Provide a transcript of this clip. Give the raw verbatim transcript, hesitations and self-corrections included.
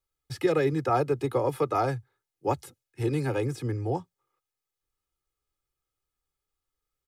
Hvad sker der inde i dig, da det går op for dig? What? Henning har ringet til min mor?